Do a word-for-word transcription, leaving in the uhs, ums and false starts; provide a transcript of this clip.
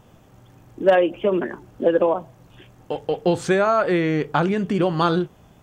la adicción, ¿verdad? De drogas. O, o, o sea, eh, alguien tiró mal